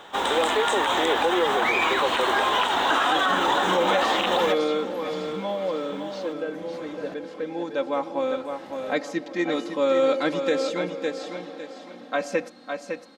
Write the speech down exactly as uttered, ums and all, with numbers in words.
d'avoir euh, accepté notre euh, invitation, invitation à cette, à cette